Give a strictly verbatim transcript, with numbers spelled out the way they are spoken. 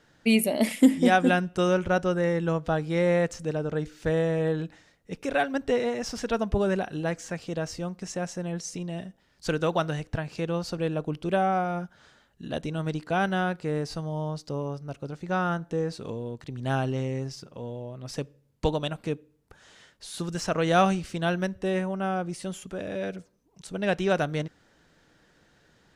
Pizza. Y hablan todo el rato de los baguettes, de la Torre Eiffel. Es que realmente eso se trata un poco de la, la exageración que se hace en el cine, sobre todo cuando es extranjero, sobre la cultura latinoamericana, que somos todos narcotraficantes o criminales o no sé, poco menos que subdesarrollados, y finalmente es una visión súper súper negativa también.